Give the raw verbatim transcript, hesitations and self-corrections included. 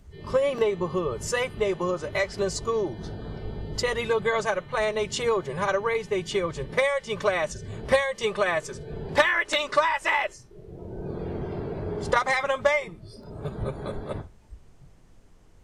Clean neighborhoods, safe neighborhoods, and excellent schools. Tell these little girls how to plan their children, how to raise their children. Parenting classes, parenting classes, parenting classes! Stop having them babies.